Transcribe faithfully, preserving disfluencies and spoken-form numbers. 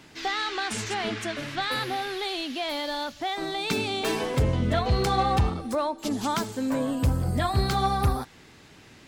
Found my strength to finally get up and leave. No more broken heart for me. No more.